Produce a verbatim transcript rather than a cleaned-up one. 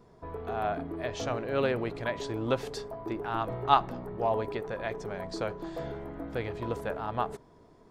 Uh, as shown earlier, we can actually lift the arm up while we get that activating. So I think if you lift that arm up,